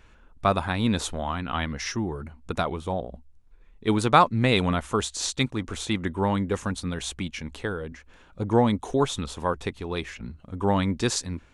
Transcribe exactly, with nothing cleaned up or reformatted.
By the hyena swine, I am assured, but that was all. It was about May when I first distinctly perceived a growing difference in their speech and carriage, a growing coarseness of articulation, a growing disin